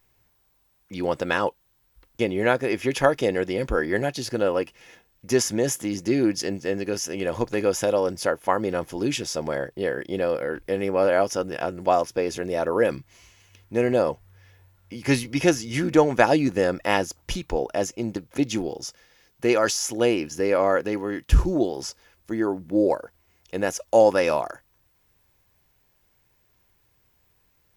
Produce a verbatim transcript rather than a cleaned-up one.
you want them out. Again, you're not gonna, if you're Tarkin or the Emperor, you're not just gonna like dismiss these dudes and and go, you know, hope they go settle and start farming on Felucia somewhere, or, you know, or anywhere else on the, on Wild Space or in the Outer Rim. No, no, no, because because you don't value them as people, as individuals. They are slaves. They are they were tools for your war, and that's all they are.